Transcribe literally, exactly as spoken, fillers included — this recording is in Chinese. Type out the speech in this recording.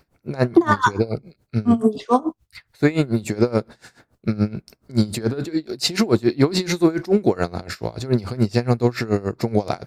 那你那觉得，嗯，嗯，你说。所以你觉得，嗯，你觉得就其实我觉得，尤其是作为中国人来说，就是你和你先生都是中国来的，